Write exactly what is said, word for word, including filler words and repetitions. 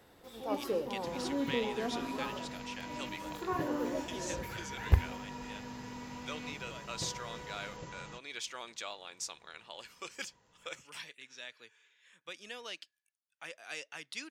Get to be super man either, so he kind of just got shot. He'll be fine. He's, he's in reality, yeah. They'll need a, a strong guy. Uh, they'll need a strong jawline somewhere in Hollywood. Right, exactly. But you know, like, I, I, I do